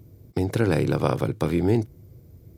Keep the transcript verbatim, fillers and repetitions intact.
Mentre lei lavava il pavimento,